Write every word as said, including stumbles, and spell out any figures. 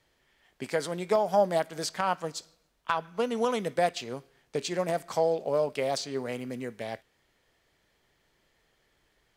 Because when you go home after this conference, I'll be willing to bet you that you don't have coal, oil, gas, or uranium in your back.